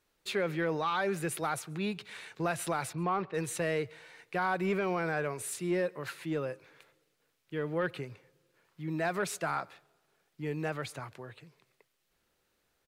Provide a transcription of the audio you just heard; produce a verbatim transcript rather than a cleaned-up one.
of your lives this last week, less last month, and say, God, even when I don't see it or feel it, you're working. You never stop. You never stop working.